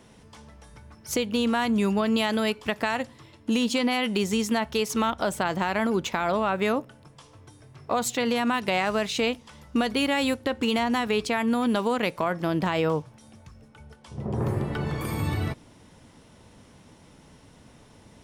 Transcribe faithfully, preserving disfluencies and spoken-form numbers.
સિડનીમાં ન્યુમોનિયાનો એક પ્રકાર લીજેનેર ડિઝીઝના કેસમાં અસાધારણ ઉછાળો આવ્યો. ઓસ્ટ્રેલિયામાં ગયા વર્ષે મદિરાયુક્ત પીણાના વેચાણનો નવો રેકોર્ડ નોંધાયો.